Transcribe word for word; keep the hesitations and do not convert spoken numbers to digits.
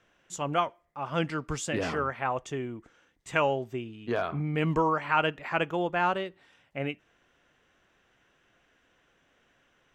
so I'm not one hundred percent yeah. sure how to tell the yeah. member how to how to go about it. And it